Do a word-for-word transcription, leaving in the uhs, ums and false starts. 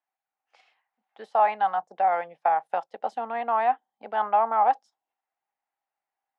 Du sa innan att det dör ungefär fyrtio personer i Norge i bränder om året.